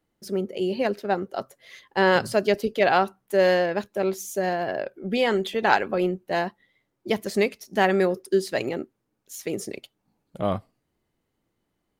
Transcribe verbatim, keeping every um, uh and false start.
som inte är helt förväntat. Uh, mm. Så att jag tycker att uh, Vettels uh, re-entry där var inte jättesnyggt. Däremot utsvängen svinsnygg. Ja.